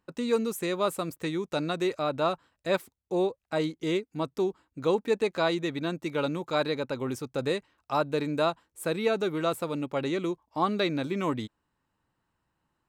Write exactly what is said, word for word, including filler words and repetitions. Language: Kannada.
ಪ್ರತಿಯೊಂದು ಸೇವಾ ಸಂಸ್ಥೆಯು ತನ್ನದೇ ಆದ ಎಫ್ಒಐಎ ಮತ್ತು ಗೌಪ್ಯತೆ ಕಾಯಿದೆ ವಿನಂತಿಗಳನ್ನು ಕಾರ್ಯಗತಗೊಳಿಸುತ್ತದೆ, ಆದ್ದರಿಂದ ಸರಿಯಾದ ವಿಳಾಸವನ್ನು ಪಡೆಯಲು ಆನ್ಲೈನ್ನಲ್ಲಿ ನೋಡಿ.